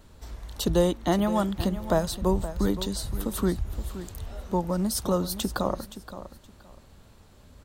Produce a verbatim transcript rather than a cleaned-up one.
Today, anyone can pass both bridges for free, but one is closed to cars.